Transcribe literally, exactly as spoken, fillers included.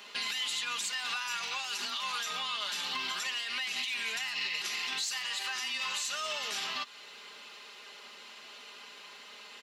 Convince yourself I was the only one. Really make you happy, satisfy your soul.